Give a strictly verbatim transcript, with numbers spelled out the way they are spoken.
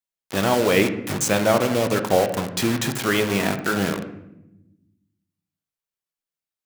Then I'll wait and send out another call from two to three in the afternoon.